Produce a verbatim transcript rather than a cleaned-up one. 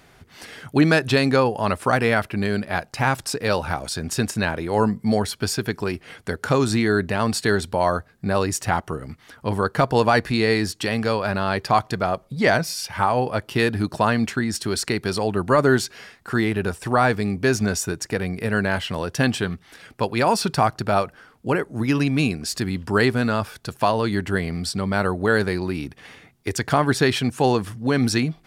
We met Django on a Friday afternoon at Taft's Ale House in Cincinnati, or more specifically, their cozier downstairs bar, Nellie's Tap Room. Over a couple of I P As, Django and I talked about, yes, how a kid who climbed trees to escape his older brothers created a thriving business that's getting international attention. But we also talked about what it really means to be brave enough to follow your dreams, no matter where they lead. It's a conversation full of whimsy,